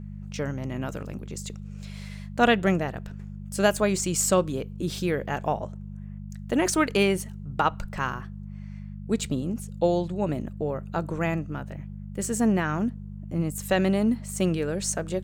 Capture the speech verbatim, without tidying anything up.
German and other languages too. Thought I'd bring that up. So that's why you see sobie here at all. The next word is babka, which means old woman or a grandmother. This is a noun and it's feminine, singular, subject,